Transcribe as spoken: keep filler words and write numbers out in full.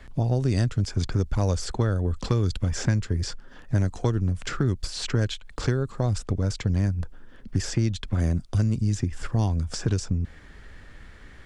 All the entrances to the palace square were closed by sentries, and a cordon of troops stretched clear across the western end, besieged by an uneasy throng of citizens.